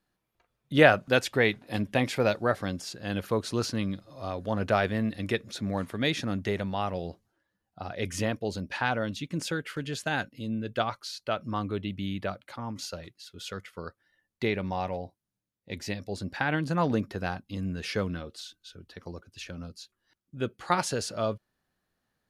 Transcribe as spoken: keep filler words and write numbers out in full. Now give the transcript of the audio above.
Yeah, that's great. And thanks for that reference. And if folks listening uh, want to dive in and get some more information on data model uh, examples and patterns, you can search for just that in the docs dot mongodb dot com site. So search for data model examples and patterns, and I'll link to that in the show notes. So take a look at the show notes. The process of